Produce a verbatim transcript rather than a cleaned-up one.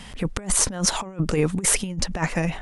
Your breath smells horribly of whiskey and tobacco.